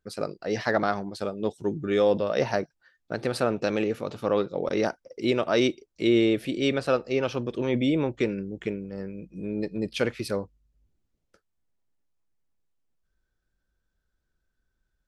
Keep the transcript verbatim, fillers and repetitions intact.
مثلا اي حاجه معاهم، مثلا نخرج رياضه اي حاجه. فانت مثلا تعملي ايه في وقت فراغك، او اي ايه ن- اي ايه في ايه مثلا، ايه نشاط بتقومي بيه ممكن ممكن ن- نتشارك فيه سوا.